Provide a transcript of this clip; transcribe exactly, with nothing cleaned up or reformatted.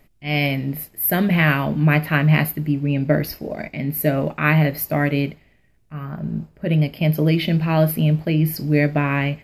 and somehow my time has to be reimbursed for. And so I have started um, putting a cancellation policy in place whereby